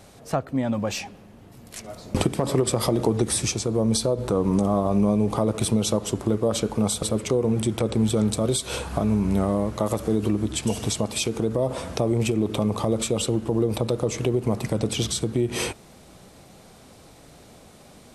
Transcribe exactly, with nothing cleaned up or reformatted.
საქმიანობაში. თვითმმართველობის ახალი კოდექსის შესაბამისად ანუ ანუ ქალაქის მერს აქვს უფლება შექმნას საბჭო, რომელიც ძირითადი მიზანიც არის ანუ კაღაზპერიოდულობით მოხდეს მათი შეკრება და ვიმსჯელოთ ანუ ქალაქში არსებულ პრობლემებთან დაკავშირებით მათი გადაწყვეტის გზები